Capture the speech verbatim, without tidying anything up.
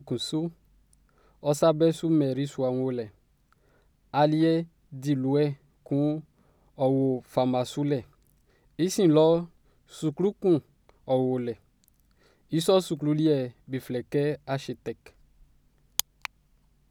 kusu osabe su meri suawole alie dilue kun owo famasule isinlo suklukun owole iso suklulie bifleke ashetek